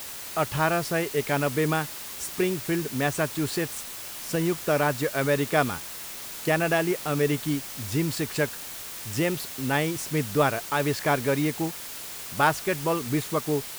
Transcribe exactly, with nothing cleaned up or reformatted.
अठार सय एकानब्बेमा Springfield, Massachusetts, संयुक्त राज्य अमेरिकामा क्यानाडाली अमेरिकी जिम शिक्षक जेम्स नाइस्मिथद्वारा आविष्कार गरिएको बास्केटबल विश्वको